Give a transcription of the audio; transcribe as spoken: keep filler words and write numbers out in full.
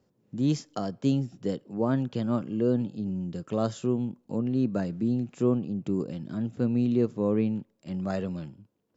these are things that one cannot learn in the classroom only by being thrown into an unfamiliar foreign environment